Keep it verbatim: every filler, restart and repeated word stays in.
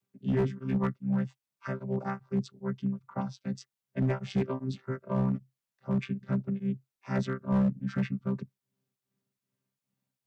usually working with high-level athletes, working with CrossFit, and now she owns her own coaching company, has her own nutrition focus.